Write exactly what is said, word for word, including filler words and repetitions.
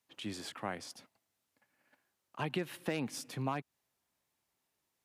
Jesus Christ. I give thanks to my